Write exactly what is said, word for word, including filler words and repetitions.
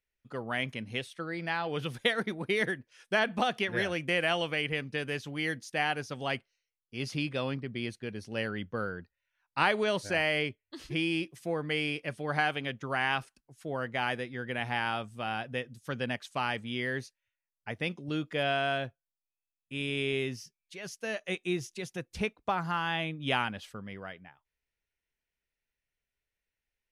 rank in history now was very weird. That bucket yeah. really did elevate him to this weird status of like, is he going to be as good as Larry Bird? I will yeah. say he, for me, if we're having a draft for a guy that you're going to have uh, that for the next five years, I think Luka is just a, is just a tick behind Giannis for me right now.